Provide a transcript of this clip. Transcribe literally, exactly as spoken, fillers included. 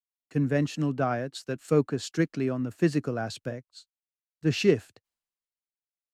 conventional diets that focus strictly on the physical aspects, the shift